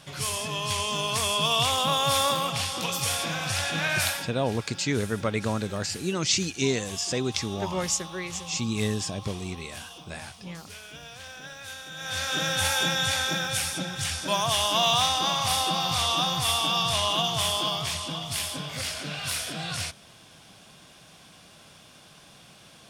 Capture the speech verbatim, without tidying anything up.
Said, oh, look at you, everybody going to Garcia. You know, she is. Say what you want. The voice of reason. She is, I believe, yeah, that. Yeah.